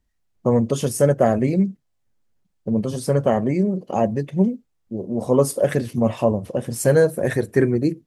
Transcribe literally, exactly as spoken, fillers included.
تمنتاشر سنة تعليم. تمنتاشر سنة تعليم عديتهم، و- وخلاص في آخر مرحلة، في آخر سنة، في آخر ترم ليك.